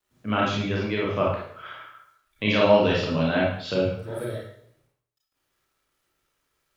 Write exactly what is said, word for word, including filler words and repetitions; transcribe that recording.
Imagine he doesn't give a fuck. He's on holiday somewhere now, so... What for?